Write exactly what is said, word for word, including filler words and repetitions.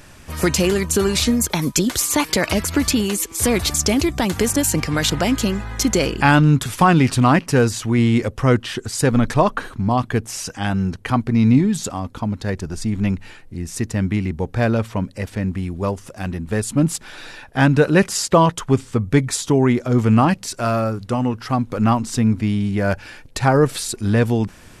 For tailored solutions and deep sector expertise, search Standard Bank Business and Commercial Banking today. And finally tonight, as we approach seven o'clock, markets and company news. Our commentator this evening is Sitembili Bopela from F N B Wealth and Investments. And uh, let's start with the big story overnight. Uh, Donald Trump announcing the uh, tariffs leveled